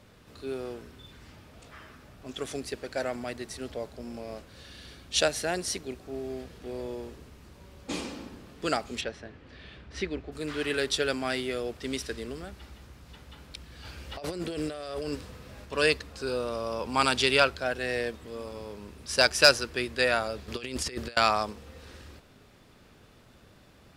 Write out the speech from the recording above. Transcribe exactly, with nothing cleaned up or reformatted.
într-o funcție pe care am mai deținut-o acum șase ani, sigur, cu până acum șase ani, sigur, cu gândurile cele mai optimiste din lume, având un, un proiect managerial care se axează pe ideea dorinței de a